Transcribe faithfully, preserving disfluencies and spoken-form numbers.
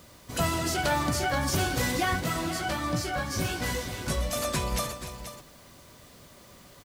恭喜恭喜恭喜你呀！恭喜恭喜恭喜你！